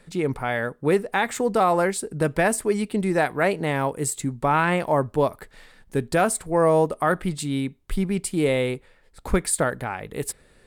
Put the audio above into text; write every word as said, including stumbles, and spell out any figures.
Empire with actual dollars. The best way you can do that right now is to buy our book, The Dust World R P G P B T A Quick Start Guide. It's